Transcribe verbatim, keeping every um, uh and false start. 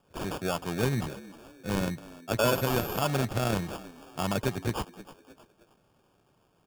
It's the operator. And I can't tell you how many times um, I take a picture.